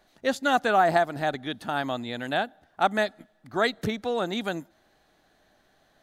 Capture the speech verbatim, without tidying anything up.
It's not that I haven't had a good time on the internet. I've met great people and even